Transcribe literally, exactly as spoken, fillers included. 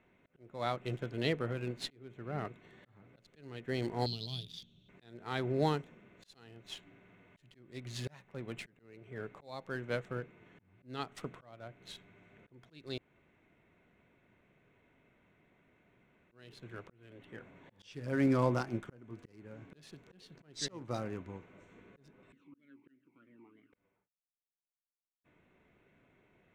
and go out into the neighborhood and see who's around. Uh, that's been my dream all my life. And I want science to do exactly what you're doing here. Cooperative effort, not for products, completely races represented here. Sharing all that incredible data. This is, this is my dream. So valuable.